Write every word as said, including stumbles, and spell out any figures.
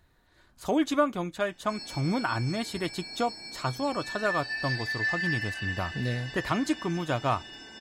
서울지방경찰청 정문 안내실에 직접 자수하러 찾아갔던 것으로 확인이 됐습니다. 네. 근데 당직 근무자가